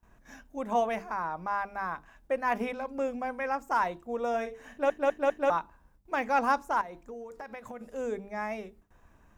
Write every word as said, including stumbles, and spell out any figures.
กูโทรไปหามันอ่ะเป็นอาทิตย์แล้วมึงมันไม่รับสายกูเลยแล้วแล้วแล้วมันก็รับสายกูแต่เป็นคนอื่นไง